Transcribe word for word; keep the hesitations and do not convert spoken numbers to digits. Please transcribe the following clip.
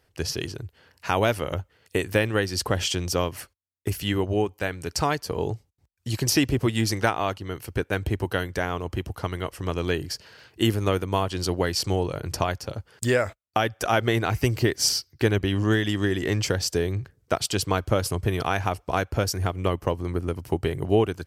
this season. However, it then raises questions of, if you award them the title, you can see people using that argument for then people going down or people coming up from other leagues, even though the margins are way smaller and tighter. Yeah. I, I mean, I think it's going to be really, really interesting. That's just my personal opinion. I have, I personally have no problem with Liverpool being awarded the,